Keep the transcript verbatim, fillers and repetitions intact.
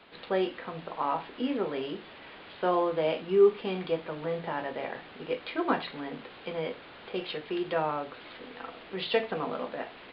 plate comes off easily so that you can get the lint out of there. You get too much lint and it takes your feed dogs, you know, restricts them a little bit.